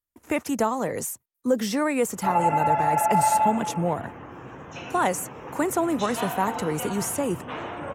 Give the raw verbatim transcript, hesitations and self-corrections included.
fifty dollars, luxurious Italian leather bags, and so much more. Plus, Quince only works with factories that use safe,